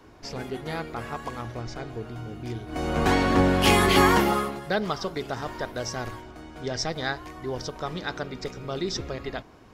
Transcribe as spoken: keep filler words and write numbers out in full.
Selanjutnya tahap pengamplasan bodi mobil. Dan masuk di tahap cat dasar. Biasanya di workshop kami akan dicek kembali supaya tidak